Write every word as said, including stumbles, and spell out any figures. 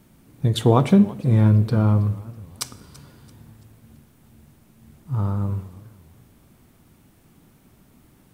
Thanks for watching, and um, um,